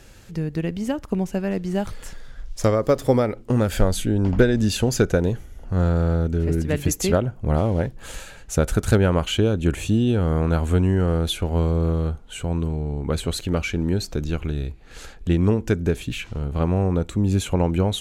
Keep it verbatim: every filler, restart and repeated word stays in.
de, de la Bizarte. Comment ça va la Bizarte ? Ça va pas trop mal. On a fait un, une belle édition cette année euh, de, festival du festival. Voilà, ouais. Ça a très très bien marché à Diolfi. Euh, on est revenu euh, sur euh, sur nos bah, sur ce qui marchait le mieux, c'est-à-dire les les non têtes d'affiche. Euh, vraiment, on a tout misé sur l'ambiance.